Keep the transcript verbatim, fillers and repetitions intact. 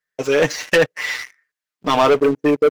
हमारे प्रिंसिपल